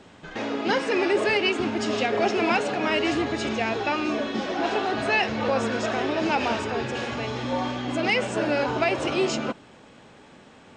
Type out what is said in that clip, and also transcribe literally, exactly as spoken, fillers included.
Воно символізує різні почуття. Кожна маска має різні почуття. Там, наприклад, це посмішка, головна маска на цьому день. За нею ховаються інші.